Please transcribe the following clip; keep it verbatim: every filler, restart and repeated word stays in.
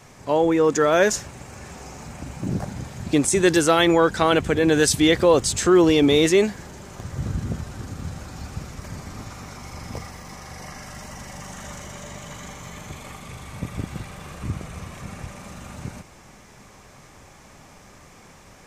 all-wheel drive. You can see the design work Honda put into this vehicle. It's truly amazing.